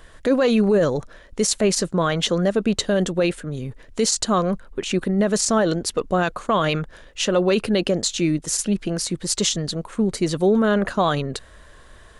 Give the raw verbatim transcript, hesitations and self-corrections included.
Go where you will, this face of mine shall never be turned away from you. This tongue, which you can never silence but by a crime, shall awaken against you the sleeping superstitions and cruelties of all mankind.